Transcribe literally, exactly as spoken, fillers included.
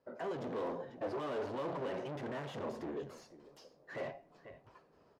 eligible, as well as local and international students.